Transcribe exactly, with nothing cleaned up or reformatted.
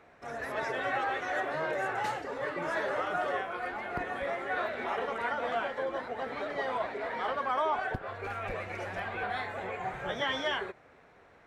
અહીંયા અહીંયા